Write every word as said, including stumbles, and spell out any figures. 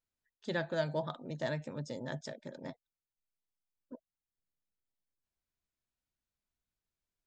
気楽なご飯みたいな気持ちになっちゃうけどね。